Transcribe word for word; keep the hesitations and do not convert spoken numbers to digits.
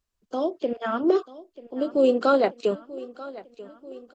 tốt trong nhóm á. Không biết Nguyên có gặp trường